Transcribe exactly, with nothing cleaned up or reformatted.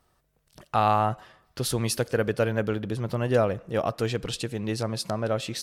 A to jsou místa, které by tady nebyly, kdyby jsme to nedělali. Jo, a to, že prostě v Indii zaměstnáme dalších